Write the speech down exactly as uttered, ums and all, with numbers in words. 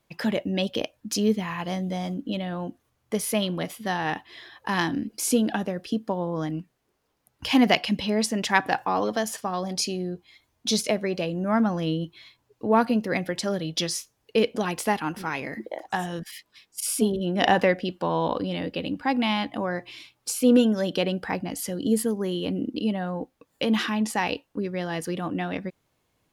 I couldn't make it do that. And then, you know, the same with the um, seeing other people and kind of that comparison trap that all of us fall into just every day. Normally, walking through infertility, just it lights that on fire yes. of seeing other people, you know, getting pregnant or seemingly getting pregnant so easily. And, you know, in hindsight, we realize we don't know every